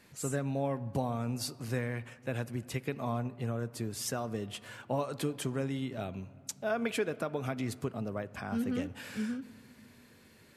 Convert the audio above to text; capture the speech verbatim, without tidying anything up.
So there are more bonds there that have to be taken on in order to salvage or to, to really um, uh, make sure that Tabung Haji is put on the right path mm-hmm. again. Mm-hmm.